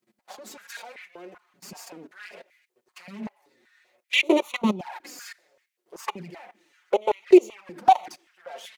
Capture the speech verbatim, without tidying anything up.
also type one system breathing. Okay? Even if you relax, let's say it again. When you're easy and neglect, you're actually